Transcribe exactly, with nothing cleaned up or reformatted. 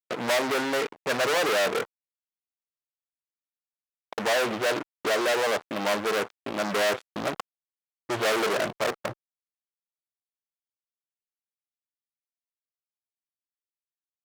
Van Gölü'nün kenarı var ya abi. Baya güzel yerler var aslında, manzara açısından, doğa açısından. Güzeldir yani zaten.